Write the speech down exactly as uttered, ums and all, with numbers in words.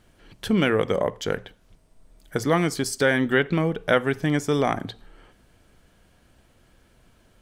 to mirror the object. As long as you stay in grid mode, everything is aligned.